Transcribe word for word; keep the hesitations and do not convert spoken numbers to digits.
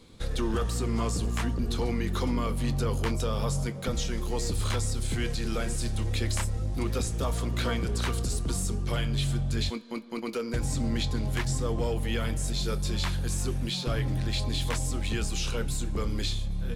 Du rappst immer so wütend, Homie, komm mal wieder runter. Hast ne ganz schön große Fresse für die Lines, die du kickst. Nur dass davon keine trifft, ist bisschen peinlich für dich. Und, und, und, und dann nennst du mich nen Wichser, wow, wie einzigartig. Es juckt mich eigentlich nicht, was du hier so schreibst über mich.